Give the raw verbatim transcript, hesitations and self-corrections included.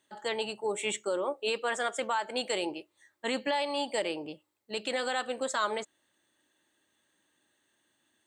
बात करने की कोशिश करो, ये पर्सन आपसे बात नहीं करेंगे, रिप्लाई नहीं करेंगे। लेकिन अगर आप इनको सामने